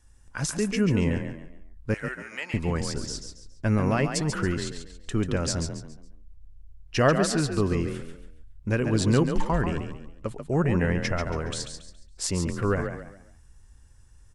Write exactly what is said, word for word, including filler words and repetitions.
As they drew near, they heard many voices, and the lights increased to a dozen. Jarvis's belief that it was no party of ordinary travelers seemed correct.